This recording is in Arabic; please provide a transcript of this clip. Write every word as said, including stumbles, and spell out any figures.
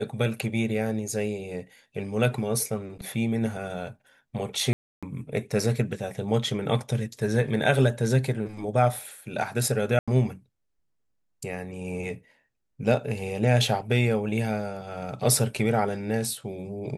إقبال كبير يعني زي الملاكمة. أصلا في منها ماتشين. التذاكر بتاعت الماتش من أكتر التذاكر، من أغلى التذاكر المباعة في الأحداث الرياضية عموما يعني. لا، هي ليها شعبية وليها أثر كبير على الناس،